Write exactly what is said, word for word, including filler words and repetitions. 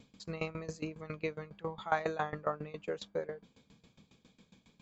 Its name is even given to high land or nature spirit.